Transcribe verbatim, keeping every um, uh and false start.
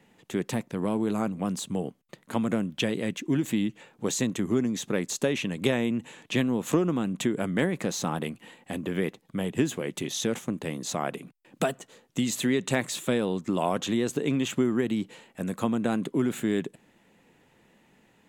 to attack the railway line once more. Commandant J H Ulfi was sent to Hoorningspruit Station again, General Vroneman to America Siding, and De Wet made his way to Surfontein Siding. But these three attacks failed largely as the English were ready, and the Commandant Ulferd